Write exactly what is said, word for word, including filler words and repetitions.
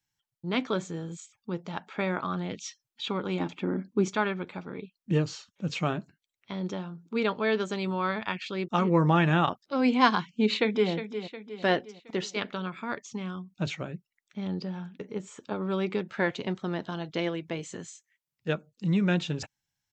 necklaces with that prayer on it shortly after we started recovery. Yes, that's right. And um, we don't wear those anymore, actually. I wore mine out. Oh, yeah, you sure did. Sure did. Sure did. But sure they're stamped on our hearts now. That's right. And uh, it's a really good prayer to implement on a daily basis. Yep. And you mentioned